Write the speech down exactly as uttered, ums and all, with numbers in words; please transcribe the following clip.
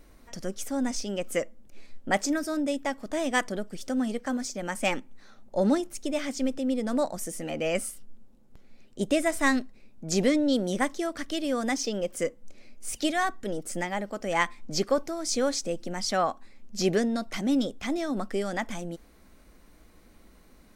届きそうな新月。待ち望んでいた答えが届く人もいるかもしれません。思いつきで始めてみるのもおすすめです。いて座さん、自分に磨きをかけるような新月。スキルアップにつながることや自己投資をしていきましょう。自分のために種をまくようなタイミング。